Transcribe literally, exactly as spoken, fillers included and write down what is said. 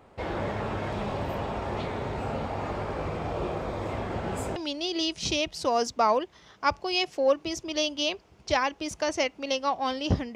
mini leaf shape sauce bowl, आपको ये four piece मिलेंगे, चार पीस का सेट मिलेगा ओनली हंड्रेड